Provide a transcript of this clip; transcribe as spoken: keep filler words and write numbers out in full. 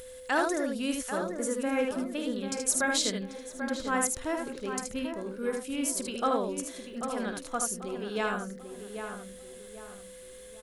Elderly youthful is a very convenient expression and applies perfectly to people who refuse to be old and cannot possibly be young.